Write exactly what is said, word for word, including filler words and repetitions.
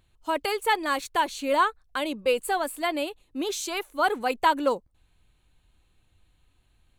हॉटेलचा नाश्ता शिळा आणि बेचव असल्याने मी शेफवर वैतागलो.